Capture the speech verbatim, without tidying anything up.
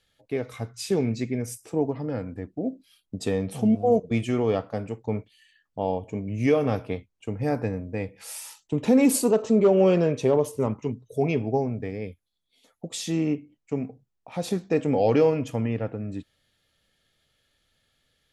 어깨가 같이 움직이는 스트로크를 하면 안 되고 이제 손목 음, 위주로 약간 조금 어, 좀 유연하게 좀 해야 되는데 좀 테니스 같은 경우에는 제가 봤을 때는 좀 공이 무거운데 혹시 좀 하실 때 좀 어려운 점이라든지